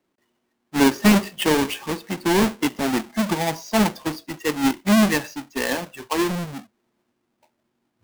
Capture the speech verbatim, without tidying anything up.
Le Saint George's Hospital est un des plus grands centres hospitaliers universitaires du Royaume-Uni.